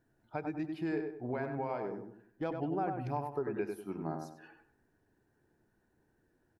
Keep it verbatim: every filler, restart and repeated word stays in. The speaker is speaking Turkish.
Hadi de ki when while. Ya bunlar bir hafta bile sürmez.